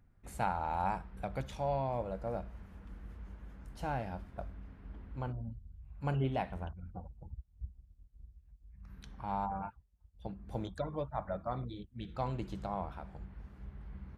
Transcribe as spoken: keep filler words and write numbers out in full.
ศึกษาแล้วก็ชอบแล้วก็แบบใช่ครับแบบมันมันรีแลกซ์กับมันครับอ่าผมผมมีกล้องโทรศัพท์แล้วก็มีมีกล้องดิจิตอลอะครับผม